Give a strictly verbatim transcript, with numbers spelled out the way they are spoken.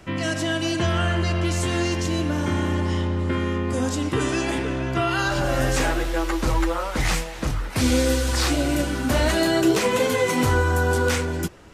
여전히 널 느낄 수 있지만 꺼진 불꽃 잠을 감은 동안 끝이